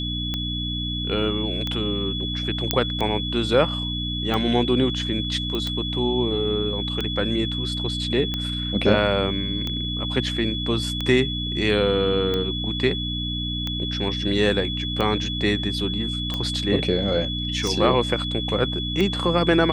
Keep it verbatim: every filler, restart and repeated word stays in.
Euh, on te... Donc tu fais ton quad pendant deux heures. Il y a un moment donné où tu fais une petite pause photo euh, entre les palmiers et tout, c'est trop stylé. Ok. Euh, après, tu fais une pause thé et euh, goûter. Donc tu manges du miel avec du pain, du thé, des olives, trop stylé. Ok, ouais. Tu vas Stylé. refaire ton quad et il te ramène à